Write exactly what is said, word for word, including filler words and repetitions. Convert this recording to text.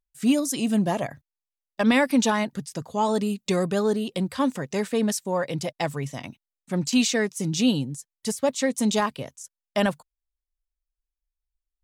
feels even better. American Giant puts the quality, durability, and comfort they're famous for into everything, from t-shirts and jeans to sweatshirts and jackets, and of course,